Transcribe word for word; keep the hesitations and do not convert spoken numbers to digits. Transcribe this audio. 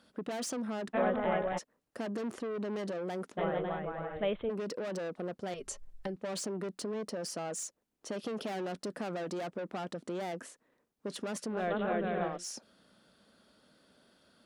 Prepare some hard-boiled eggs. Cut them through the middle lengthwise. Place in good order upon a plate, and pour some good tomato sauce, taking care not to cover the upper part of the eggs, which must emerge from the sauce.